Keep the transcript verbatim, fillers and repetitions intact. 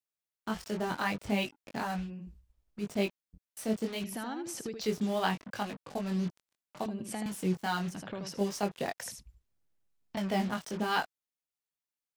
after that, I take um, we take certain exams, which is more like kind of common common sense exams across all subjects. And then after that,